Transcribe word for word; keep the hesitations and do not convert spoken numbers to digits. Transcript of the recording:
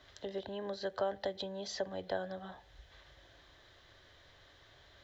верни музыканта дениса майданова